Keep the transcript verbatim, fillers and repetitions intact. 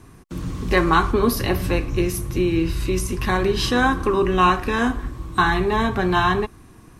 Der Magnus-Effekt ist die physikalische Grundlage einer Banane.